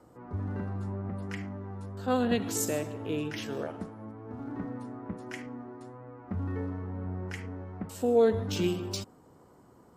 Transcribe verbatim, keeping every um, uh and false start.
Koenigsegg Agera, Ford G T,